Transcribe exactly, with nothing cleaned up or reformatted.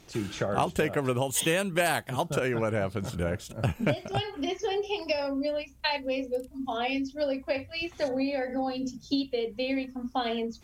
to charge. I'll take over the whole. Stand back. I'll tell you what happens next. This one, this one can go really sideways with compliance really quickly. So we are going to keep it very compliance